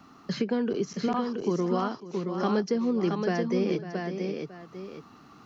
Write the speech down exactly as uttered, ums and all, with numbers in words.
އަށިގަނޑު އިސްލާޙް ކުރުވާ ކަމަޖެހުން ލިބައިދޭ އެއްޗެއް